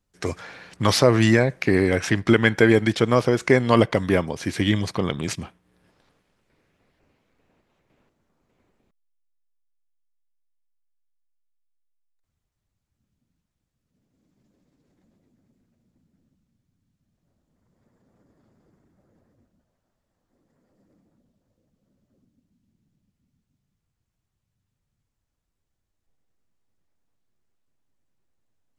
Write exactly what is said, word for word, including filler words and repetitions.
No sabía que simplemente habían dicho, no, ¿sabes qué? No la cambiamos y seguimos con la misma.